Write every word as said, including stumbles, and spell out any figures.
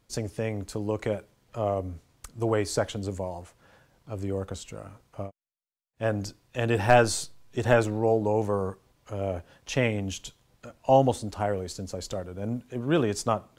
thing to look at um, the way sections evolve of the orchestra, uh, and and it has it has rolled over, uh, changed almost entirely since I started. And it really, it's not